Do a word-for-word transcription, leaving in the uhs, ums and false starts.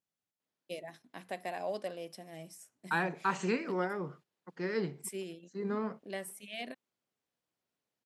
Era, hasta caraota le echan a eso. Ah, ah, sí, wow. Ok. Sí, Sí, no. la sierra.